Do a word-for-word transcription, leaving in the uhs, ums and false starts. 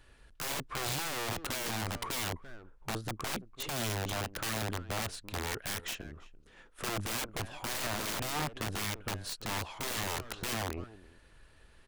I presume the cause of the cramp was the great change in the kind of vascular action, from that of hard writing to that of still harder climbing.